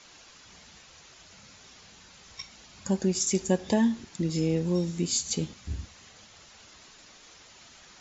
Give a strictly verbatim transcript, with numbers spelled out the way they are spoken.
Как ввести кота, где его ввести?